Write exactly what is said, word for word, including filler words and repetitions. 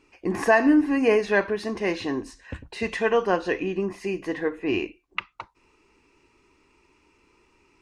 In Simon Vouet's representations, two turtle doves are eating seeds at her feet.